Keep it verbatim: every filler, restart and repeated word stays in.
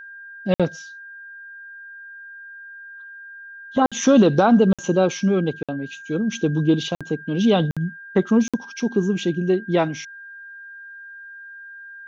Evet. Yani şöyle ben de mesela şunu örnek vermek istiyorum. İşte bu gelişen teknoloji yani teknoloji çok, çok hızlı bir şekilde yani